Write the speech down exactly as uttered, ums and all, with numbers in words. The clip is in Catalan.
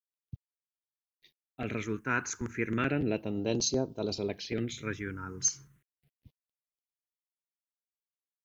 Els resultats confirmaren la tendència de les eleccions regionals.